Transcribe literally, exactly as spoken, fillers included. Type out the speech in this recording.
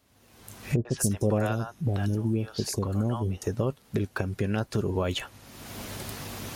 Esa temporada, Danubio se coronó vencedor del campeonato uruguayo.